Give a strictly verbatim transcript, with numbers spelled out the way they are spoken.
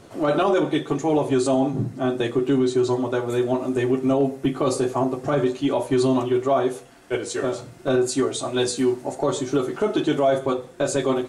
Right now they would get control of your zone, and they could do with your zone whatever they want, and they would know, because they found the private key of your zone on your drive, that it's yours. Uh, that it's yours, unless you, of course, you should have encrypted your drive, but as they're going to